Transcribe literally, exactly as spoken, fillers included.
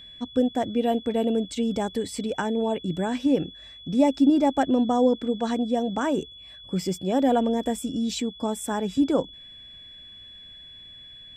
Pentadbiran Perdana Menteri Datuk Seri Anwar Ibrahim diyakini dapat membawa perubahan yang baik, khususnya dalam mengatasi isu kos sara hidup.